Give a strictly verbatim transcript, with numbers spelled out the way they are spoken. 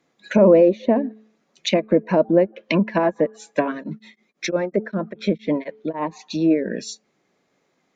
Croatia, Czech Republic, and Kazakhstan joined the competition at last year's.